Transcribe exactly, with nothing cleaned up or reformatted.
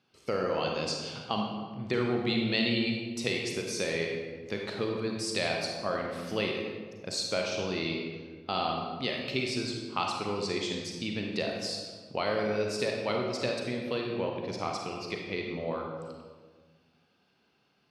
thorough on this. Um, there will be many takes that say the COVID stats are inflated, especially um, yeah cases, hospitalizations, even deaths. Why are the stat? Why would the stats be inflated? Well, because hospitals get paid more